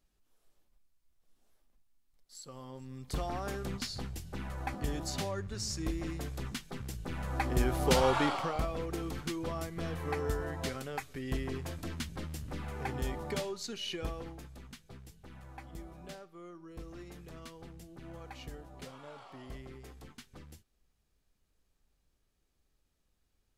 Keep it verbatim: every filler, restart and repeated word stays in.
Sometimes it's hard to see if I'll be proud of who I'm ever gonna be, and it goes to show you never really know what you're gonna be.